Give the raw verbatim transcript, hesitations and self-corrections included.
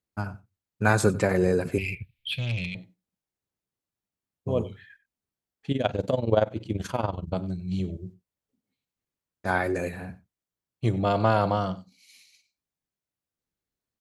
อ่าน่าสนใจเลยล่ะพี่ใช่โอ้ยพี่อาจจะต้องแวะไปกินข้าวก่อนแป๊บหนึ่งหิวได้เลยฮะหิวมาม่ามาก